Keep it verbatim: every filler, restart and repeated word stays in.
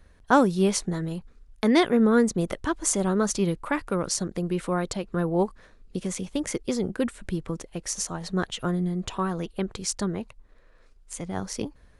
Oh yes, Mummy. And that reminds me that Papa said I must eat a cracker or something before I take my walk, because he thinks it isn't good for people to exercise much on an entirely empty stomach, said Elsie.